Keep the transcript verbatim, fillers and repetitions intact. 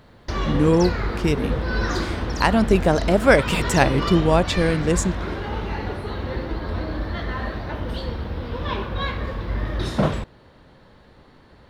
No kidding. I don't think I'll ever get tired to watch her and listen.